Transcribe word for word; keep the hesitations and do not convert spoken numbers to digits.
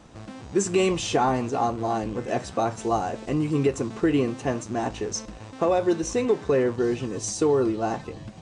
This game shines online with Xbox Live, and you can get some pretty intense matches. However, the single player version is sorely lacking.